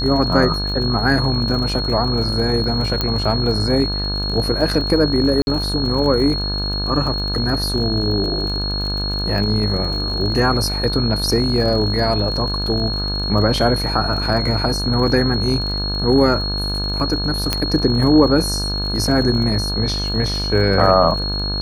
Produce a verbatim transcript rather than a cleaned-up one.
يقعد بقى اه يتسأل معاهم ده مشاكله عاملة ازاي، ده مشاكله مش عاملة ازاي، وفي الاخر كده بيلاقي نفسه ان هو ايه، ارهق نفسه يعني، وجه على صحته النفسية وجه على طاقته، وما بقاش عارف يحقق حاجة، حاسس ان هو دايما ايه، هو حاطط نفسه في حتة ان هو بس يساعد الناس، مش مش آه، اه